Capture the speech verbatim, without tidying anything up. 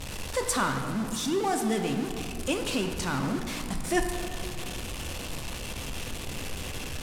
At the time, he was living in Cape Town at fifth